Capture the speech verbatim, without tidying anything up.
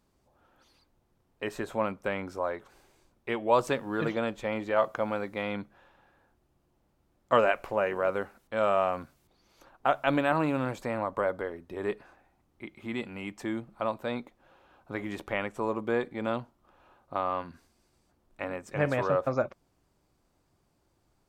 it's just one of the things, like, it wasn't really going to change the outcome of the game, or that play, rather. Um, I, I mean, I don't even understand why Bradbury did it. He, he didn't need to, I don't think. I think he just panicked a little bit, you know? Um, and it's, and hey, it's man, rough. How's that?